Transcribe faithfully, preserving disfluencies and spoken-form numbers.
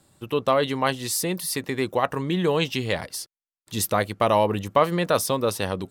O total é de mais de cento e setenta e quatro milhões de reais. Destaque para a obra de pavimentação da Serra do